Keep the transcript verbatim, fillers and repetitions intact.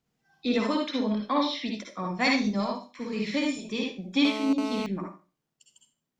Il retourne ensuite en Valinor pour y résider définitivement.